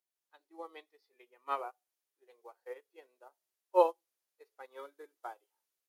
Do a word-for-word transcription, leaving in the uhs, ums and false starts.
Antiguamente se le llamaba lenguaje de tienda o español del paria.